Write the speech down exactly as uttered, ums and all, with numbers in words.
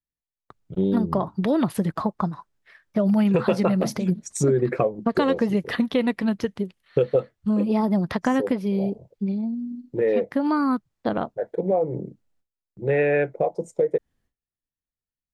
うん。なんか、ボーナスで買おうかなって思い始めました、今。普通に買う宝くじでけどし関係なくなっちゃってる。うん、いや、でも宝そくじっね、か。ねひゃくまんあったら、ひゃくまんね、パート使いたい